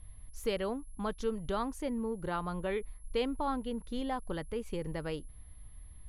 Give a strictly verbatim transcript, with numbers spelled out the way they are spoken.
செரோங் மற்றும் டாங்சென்மு கிராமங்கள் தெம்பாங்கின் கீலா குலத்தைச் சேர்ந்தவை.